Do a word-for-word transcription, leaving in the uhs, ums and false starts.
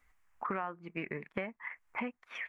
kuralcı bir ülke. Tek